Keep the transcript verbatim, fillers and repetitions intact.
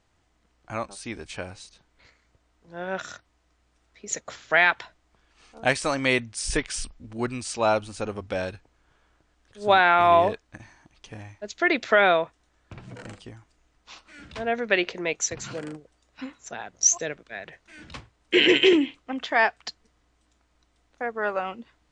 I don't see the chest. Ugh. Piece of crap. I accidentally made six wooden slabs instead of a bed. Wow. Okay. That's pretty pro. Thank you. Not everybody can make six wooden slabs instead of a bed. I'm trapped. Forever alone.